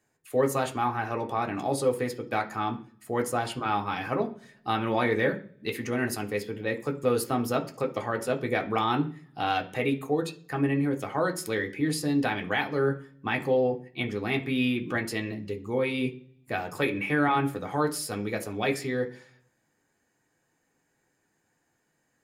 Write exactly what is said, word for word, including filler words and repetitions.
forward slash Mile High Huddle Pod, and also facebook.com forward slash Mile High Huddle. Um, and while you're there, if you're joining us on Facebook today, click those thumbs up, click the hearts up. We got Ron uh, Pettycourt coming in here with the hearts, Larry Pearson, Diamond Rattler, Michael, Andrew Lampy, Brenton DeGoy, uh, Clayton Heron for the hearts. Um, we got some likes here.